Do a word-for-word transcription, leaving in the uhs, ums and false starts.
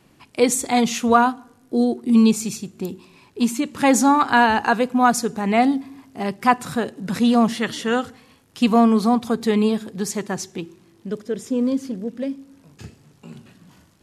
Est-ce un choix ou une nécessité? Ici présent euh, avec moi à ce panel, euh, quatre brillants chercheurs qui vont nous entretenir de cet aspect. Docteur Siné, s'il vous plaît.